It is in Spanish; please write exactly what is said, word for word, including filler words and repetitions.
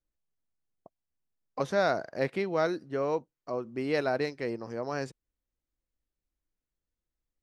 O sea, es que igual yo oh, vi el área en que nos íbamos a